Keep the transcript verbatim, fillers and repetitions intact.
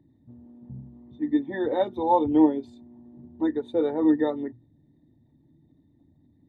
So you can hear it adds a lot of noise. Like I said, I haven't gotten the